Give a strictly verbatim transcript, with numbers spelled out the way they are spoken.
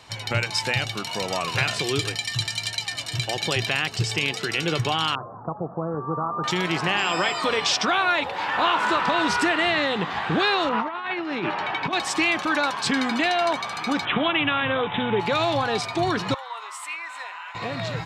Credit Stanford for a lot of that. Absolutely. Ball played back to Stanford, into the box. Couple players with opportunities now. Right-footed strike, off the post and in. Will Riley puts Stanford up two nil with twenty-nine oh two to go on his fourth goal of the season. And